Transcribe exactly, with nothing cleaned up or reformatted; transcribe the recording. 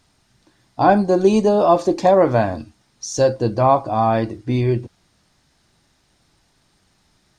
"I'm the leader of the caravan," said the dark-eyed beard.